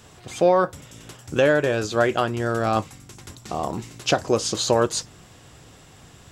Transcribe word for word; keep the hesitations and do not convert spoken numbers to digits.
before. There it is, right on your uh, um, checklist of sorts.